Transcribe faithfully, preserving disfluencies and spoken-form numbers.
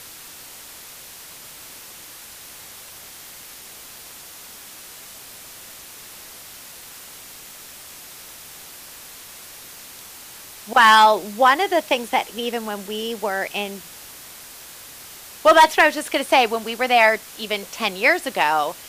Well, one of the things that even when we were in, well, that's what I was just going to say, when we were there even ten years ago,